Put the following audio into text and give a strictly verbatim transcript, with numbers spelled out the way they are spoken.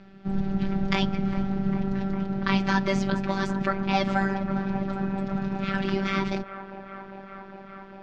I... I thought this was lost forever. How do you have it?